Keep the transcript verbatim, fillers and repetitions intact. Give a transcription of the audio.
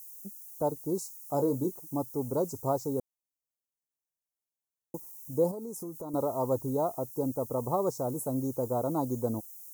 Turkish, Arabic ಮತ್ತು ಬ್ರಜ್ ಭಾಷೆಯ ದೆಹಲಿ ಸುಲ್ತಾನರ ಅವಧಿಯ ಅತ್ಯಂತ ಪ್ರಭಾವಶಾಲಿ ಸಂಗೀತಗಾರನಾಗಿದ್ದನು.